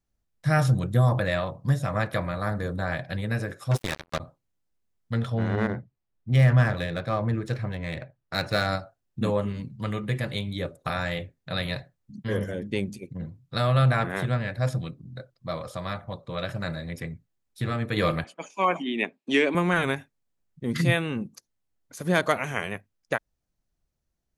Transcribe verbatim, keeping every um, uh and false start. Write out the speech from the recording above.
ถ้าสมมติย่อไปแล้วไม่สามารถกลับมาร่างเดิมได้อันนี้น่าจะข้อเสียก่อนมันคอ่งาแย่มากเลยแล้วก็ไม่รู้จะทำยังไงอ่ะอาจจะโดนอืมมนุษย์ด้วยกันเองเหยียบตายอะไรเงี้ยอืมเออเออจริงจริงอืมแล้วแล้วดาบคิดว่าอ่าไงถ้าสมมติแบบว่าสามารถหดตัวได้ขนาดนั้นจริงๆคิดว่ามีประโยชน์ไหมข้อดีเนี่ยเยอะมากๆนะอย่างเช่นทรัพยากรอาหารเนี่ย